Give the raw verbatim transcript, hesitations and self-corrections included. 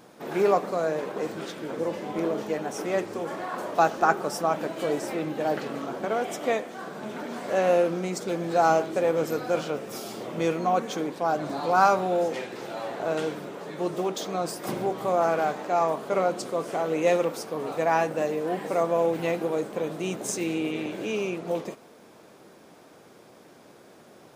bilo koje etničku grupu bilo gdje na svijetu, pa tako svakako i svim građanima Hrvatske. E, mislim da treba zadržati mirnoću i hladnu glavu. E, budućnost Vukovara kao hrvatskog, ali i europskog grada je upravo u njegovoj tradiciji i multi